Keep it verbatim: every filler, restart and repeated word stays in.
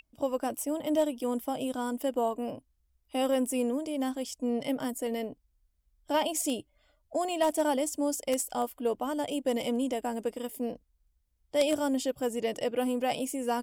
Provokation in der Region vor Iran verborgen. Hören Sie nun die Nachrichten im Einzelnen. Raisi: Unilateralismus ist auf globaler Ebene im Niedergang begriffen. Der iranische Präsident Ebrahim Raisi sagte